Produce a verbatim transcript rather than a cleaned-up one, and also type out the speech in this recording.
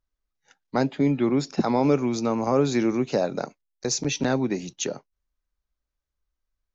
من تو این دو روز تمام روزنامه‌ها رو زیر و رو کردم. اسمش نبوده هیچ جا.